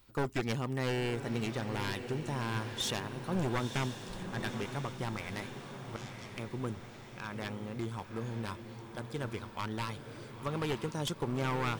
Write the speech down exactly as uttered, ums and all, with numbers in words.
Câu chuyện ngày hôm nay Thanh nghĩ rằng là chúng ta sẽ có nhiều quan tâm, đặc biệt các bậc cha mẹ này, em của mình à, đang đi học đúng không nào? Đó chính là việc học online. Vâng, bây giờ chúng ta sẽ cùng nhau